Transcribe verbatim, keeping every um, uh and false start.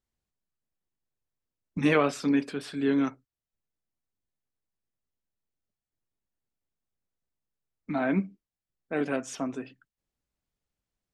Nee, warst du nicht, du bist viel jünger. Nein, älter als zwanzig.